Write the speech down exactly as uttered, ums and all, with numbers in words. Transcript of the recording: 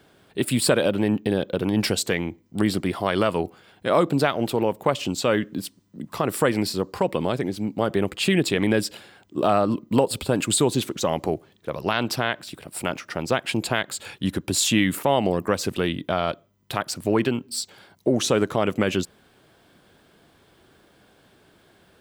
if you set it at an in, in a, at an interesting, reasonably high level, it opens out onto a lot of questions. So it's kind of phrasing this as a problem. I think this might be an opportunity. I mean, there's uh, lots of potential sources. For example, you could have a land tax, you could have financial transaction tax, you could pursue far more aggressively uh, tax avoidance, also the kind of measures